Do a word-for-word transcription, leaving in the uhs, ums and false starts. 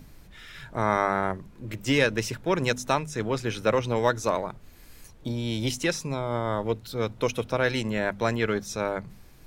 где до сих пор нет станции возле железнодорожного вокзала. И, естественно, вот то, что вторая линия планируется